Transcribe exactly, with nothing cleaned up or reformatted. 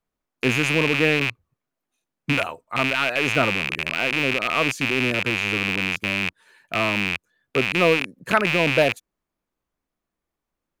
Is this a winnable game? No, I'm I it's not a winnable game. I you know, obviously, the Indiana Pacers are gonna win this game, um, but, you know, kinda going back